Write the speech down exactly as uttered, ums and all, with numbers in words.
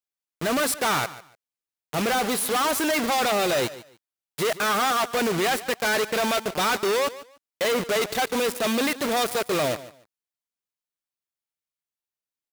नमस्कार। हमरा विश्वास नहीं भ रहल है जे अहाँ अपन व्यस्त कार्यक्रमक बादो एहि बैठक में सम्मिलित भ सकलहुँ।